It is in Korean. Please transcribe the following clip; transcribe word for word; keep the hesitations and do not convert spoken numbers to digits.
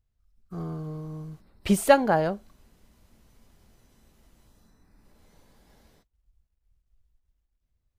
어, 비싼가요?